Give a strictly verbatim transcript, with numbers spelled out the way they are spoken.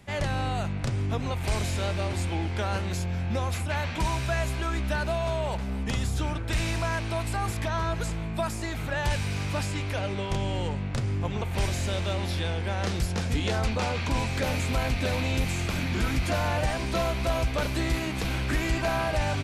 Amb la força dels volcans, nostre club és lluitador i sortim a tots els camps, faci fred, faci calor. Amb la força dels gegants i amb el club que ens manté units, lluitarem tot el partit, cridarem